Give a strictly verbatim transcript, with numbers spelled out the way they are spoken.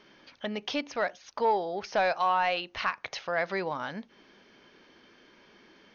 And the kids were at school, so I packed for everyone.